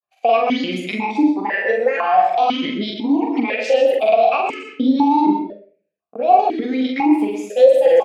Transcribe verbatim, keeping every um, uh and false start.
families, connections with love, and make new connections, and really, really unsafe spaces.